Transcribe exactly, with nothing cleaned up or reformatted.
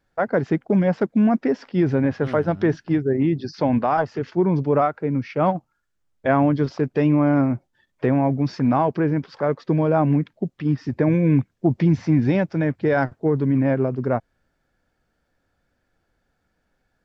Ah, cara, isso aí começa com uma pesquisa, né? Você faz uma Uhum. pesquisa aí de sondagem, você fura uns buracos aí no chão, é onde você tem uma, tem um, algum sinal. Por exemplo, os caras costumam olhar muito cupim. Se tem um cupim cinzento, né? Porque é a cor do minério lá do grafite.